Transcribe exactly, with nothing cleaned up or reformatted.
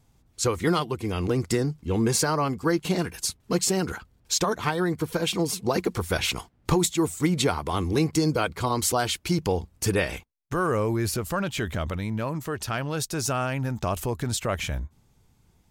So if you're not looking on LinkedIn, you'll miss out on great candidates like Sandra. Start hiring professionals like a professional. Post your free job on linkedin dot com slash people today. Burrow is a furniture company known for timeless design and thoughtful construction.